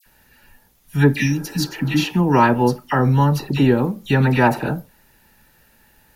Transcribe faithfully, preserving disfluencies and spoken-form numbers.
The beats' traditional rivals are Montevideo Yamagata.